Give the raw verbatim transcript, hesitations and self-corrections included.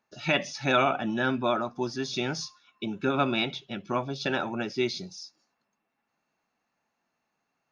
has held a number of positions in government and professional organizations.